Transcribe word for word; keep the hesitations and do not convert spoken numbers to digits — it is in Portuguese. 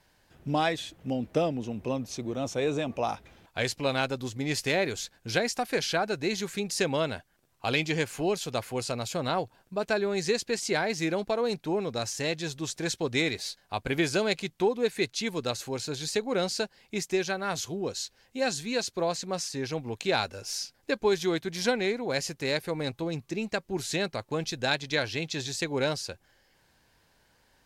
Mas montamos um plano de segurança exemplar. A esplanada dos ministérios já está fechada desde o fim de semana. Além de reforço da Força Nacional, batalhões especiais irão para o entorno das sedes dos três poderes. A previsão é que todo o efetivo das forças de segurança esteja nas ruas e as vias próximas sejam bloqueadas. Depois de oito de janeiro, o S T F aumentou em trinta por cento a quantidade de agentes de segurança.